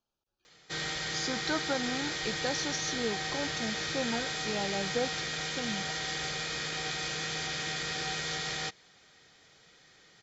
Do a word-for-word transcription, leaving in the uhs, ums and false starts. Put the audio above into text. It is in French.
Ce toponyme est associé au canton Fémont et à la zec Fémont.